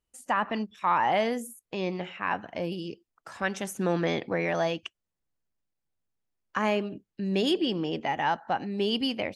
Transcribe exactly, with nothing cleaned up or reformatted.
stop and pause and have a conscious moment where you're like, I maybe made that up, but maybe there's